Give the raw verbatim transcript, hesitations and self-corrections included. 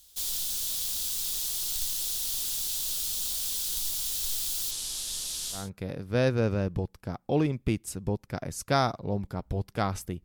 stránke w w w bodka olympic bodka es ka lomka podcasty.